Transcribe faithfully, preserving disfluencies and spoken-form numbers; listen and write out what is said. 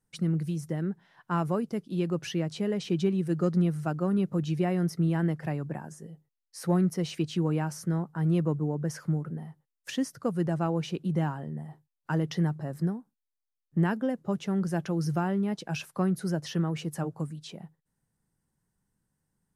gwizdem, a Wojtek i jego przyjaciele siedzieli wygodnie w wagonie, podziwiając mijane krajobrazy. Słońce świeciło jasno, a niebo było bezchmurne. Wszystko wydawało się idealne. Ale czy na pewno? Nagle pociąg zaczął zwalniać, aż w końcu zatrzymał się całkowicie.